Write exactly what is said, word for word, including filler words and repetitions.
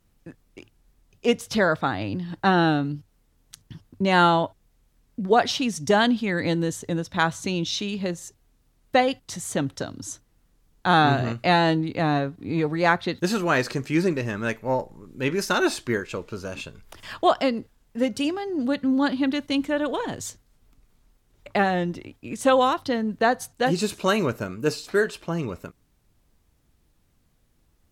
it's terrifying. Um, now, what she's done here in this in this past scene, she has faked symptoms uh, mm-hmm. and uh, you know, reacted. This is why it's confusing to him. Like, well, maybe it's not a spiritual possession. Well, and the demon wouldn't want him to think that it was. And so often that's, that's... He's just playing with them. The spirit's playing with them.